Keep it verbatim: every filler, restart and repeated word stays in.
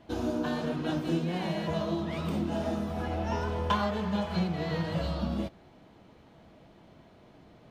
Out of nothing at all. Out of nothing at all.